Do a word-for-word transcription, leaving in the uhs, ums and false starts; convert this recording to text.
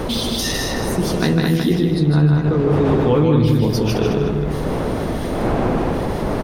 sich einen vierdimensionalen Hyperwürfel räumlich vorzustellen.